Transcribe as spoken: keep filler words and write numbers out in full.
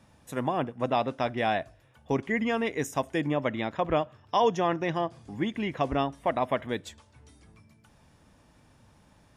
Remand ਵਧਾ ਦਿੱਤਾ ਗਿਆ ਹੈ। ਹੋਰ ਕਿਹੜੀਆਂ ਨੇ ਇਸ ਹਫ਼ਤੇ ਦੀਆਂ ਵੱਡੀਆਂ ਖਬਰਾਂ, ਆਓ ਜਾਣਦੇ ਹਾਂ ਵੀਕਲੀ ਖਬਰਾਂ ਫਟਾਫਟ ਵਿੱਚ।